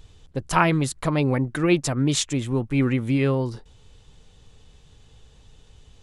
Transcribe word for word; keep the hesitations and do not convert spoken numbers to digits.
The time is coming when greater mysteries will be revealed.